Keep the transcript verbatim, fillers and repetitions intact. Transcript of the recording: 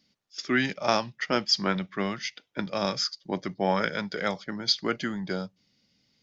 Three armed tribesmen approached and asked what the boy and the alchemist were doing there.